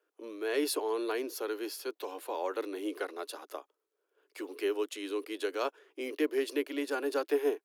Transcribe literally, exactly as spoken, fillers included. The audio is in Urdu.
میں اس آن لائن سروس سے تحفہ آرڈر نہیں کرنا چاہتا کیونکہ وہ چیزوں کی جگہ اینٹیں بھیجنے کے لیے جانے جاتے ہیں۔